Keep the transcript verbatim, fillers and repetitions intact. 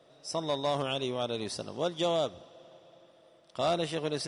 صلى الله عليه وعلى اله وسلم. والجواب قال شيخ الإسلام